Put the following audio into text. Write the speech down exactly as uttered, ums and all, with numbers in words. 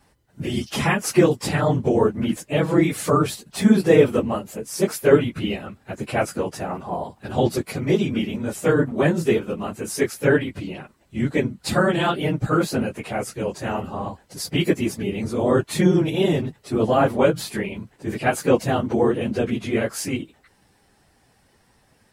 The Catskill Town Board meets every first Tuesday of the month at six thirty p.m. at the Catskill Town Hall and holds a committee meeting the third Wednesday of the month at six thirty p.m. You can turn out in person at the Catskill Town Hall to speak at these meetings or tune in to a live web stream through the Catskill Town Board and W G X C.